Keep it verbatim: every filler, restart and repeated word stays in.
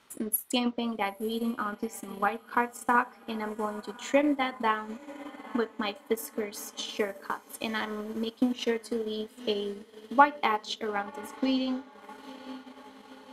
and stamping that greeting onto some white cardstock, and I'm going to trim that down with my Fiskars Sure-Cut, and I'm making sure to leave a white edge around this greeting.